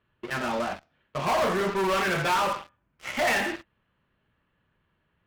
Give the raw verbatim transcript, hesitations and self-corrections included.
the M L S. The Harvard group were running about ten.